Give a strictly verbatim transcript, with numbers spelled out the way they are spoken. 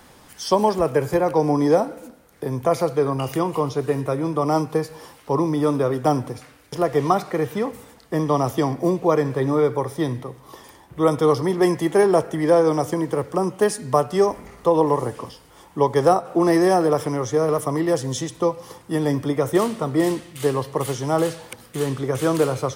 Somos la tercera comunidad en tasas de donación con setenta y uno donantes por un millón de habitantes. Es la que más creció en donación, un cuarenta y nueve por ciento. Durante dos mil veintitrés la actividad de donación y trasplantes batió todos los récords, lo que da una idea de la generosidad de las familias, insisto, y en la implicación también de los profesionales y la implicación de las asociaciones.